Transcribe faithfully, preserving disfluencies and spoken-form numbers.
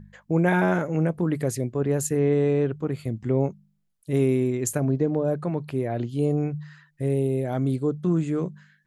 Una, una publicación podría ser, por ejemplo, eh, está muy de moda como que alguien, eh, amigo tuyo,